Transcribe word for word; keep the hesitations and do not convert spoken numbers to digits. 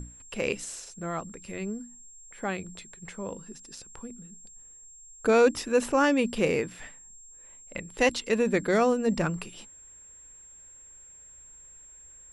"Case," snarled the king, trying to control his disappointment. "Go to the slimy cave and fetch hither the girl and the donkey."